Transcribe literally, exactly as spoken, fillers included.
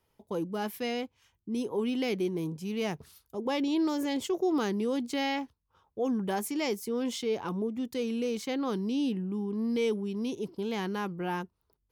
ọkọ̀ ìgbafẹ́ ní orílẹ̀-èdè Nàìjíríà. Ọ̀gbẹ́ni Innocent Chukwuma ni ó jẹ́ olùdásílẹ̀ tí ó ń ṣe àmójútó ilé iṣẹ́ náà ní ìlú Nnewi ní ìpínlẹ̀ Anambra.